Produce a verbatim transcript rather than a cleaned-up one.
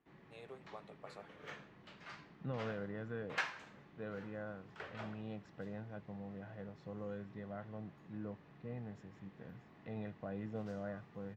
negro en cuanto al pasaje. No, deberías de, deberías, en mi experiencia como viajero, solo es llevarlo lo que necesites. En el país donde vayas puedes